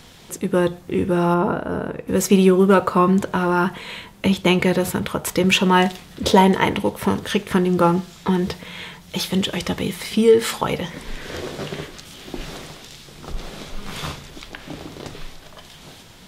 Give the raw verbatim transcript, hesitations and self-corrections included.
über, über, über das Video rüberkommt, aber ich denke, dass man trotzdem schon mal einen kleinen Eindruck von, kriegt von dem Gong und ich wünsche euch dabei viel Freude.